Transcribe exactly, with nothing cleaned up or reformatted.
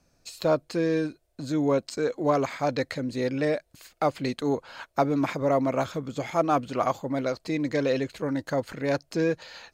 ስታት ዝወፅ ዋላ ሓደ ከም ዘየለ ኣፍሊጡ ኣብ ማሕበራዊ መራኸቢ ብዙሓን ኣብ ዝለኣኾ መልእኽቲ ንገለ ኤሌክትሮኒካዊ ፍርያት